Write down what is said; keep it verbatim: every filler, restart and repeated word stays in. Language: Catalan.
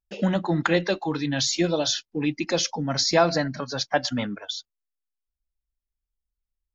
una concreta coordinació de les polítiques comercials entre els Estats membres.